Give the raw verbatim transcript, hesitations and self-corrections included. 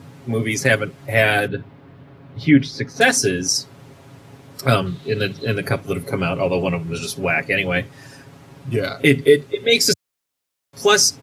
movies haven't had huge successes um, in the in the couple that have come out, although one of them is just whack anyway. Yeah. It, it, it makes us... Plus,